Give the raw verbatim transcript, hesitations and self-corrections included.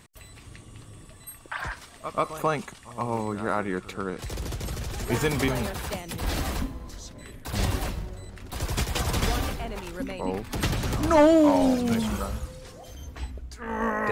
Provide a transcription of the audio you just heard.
Up, Up flank. flank. Oh, oh you're out of your turret. He's in beam. One enemy remaining. Oh. No! Oh, nice run.